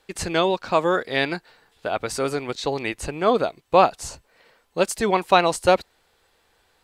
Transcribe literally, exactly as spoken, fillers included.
Need to know we'll cover in the episodes in which you'll need to know them. But let's do one final step.